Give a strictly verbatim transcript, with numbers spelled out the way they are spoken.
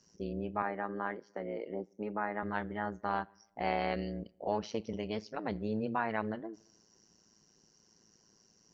dini bayramlar, işte, hani, resmî bayramlar biraz daha, emm, o şekilde geçmiyor ama dini bayramların